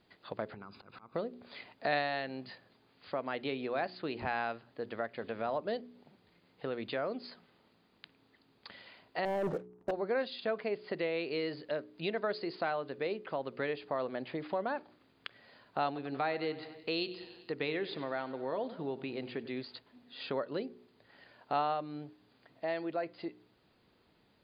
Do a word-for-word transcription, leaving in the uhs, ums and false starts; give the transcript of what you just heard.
Hope I pronounced that properly. And from IDEA U S, we have the Director of Development, Hillary Jones. And what we're going to showcase today is a university-style debate called the British Parliamentary Format. Um, we've invited eight debaters from around the world who will be introduced shortly. Um, and we'd like to